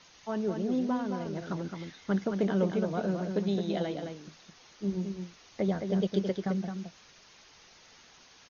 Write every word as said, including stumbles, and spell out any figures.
ตอนอยู่นิ่งๆบ้างอะไรอย่างเงี้ยค่ะมันมันก็เป็นอารมณ์ที่แบบว่าเออมันก็ดีอะไรอะไรอืมแต่อยากเป็นเด็กกิจกรรมแบบ